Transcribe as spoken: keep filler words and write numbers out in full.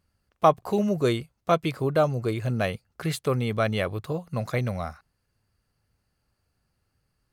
पापखौ मुगै पापीखौ दामुगै होन्नाय खृष्टनि बानियाबोथ' नंखाय नङा।